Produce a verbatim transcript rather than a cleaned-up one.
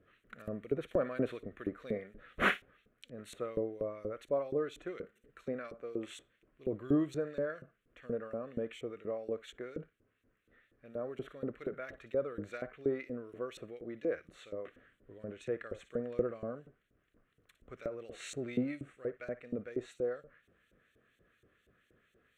Um, but at this point, mine is looking pretty clean. And so uh, that's about all there is to it. Clean out those little grooves in there, turn it around, make sure that it all looks good. And now we're just going to put it back together exactly in reverse of what we did. So we're going to take our spring-loaded arm, put that little sleeve right back in the base there,